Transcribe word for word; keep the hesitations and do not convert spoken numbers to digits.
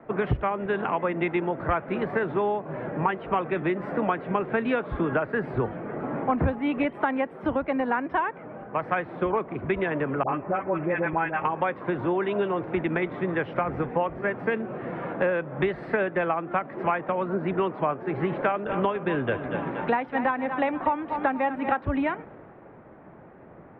gestanden, aber in der Demokratie ist es so, manchmal gewinnst du, manchmal verlierst du, das ist so. Und für Sie geht es dann jetzt zurück in den Landtag? Was heißt zurück? Ich bin ja in dem Landtag und werde meine Arbeit für Solingen und für die Menschen in der Stadt so fortsetzen, äh, bis äh, der Landtag zweitausendsiebenundzwanzig sich dann neu bildet. Gleich wenn Daniel Flem kommt, dann werden Sie gratulieren?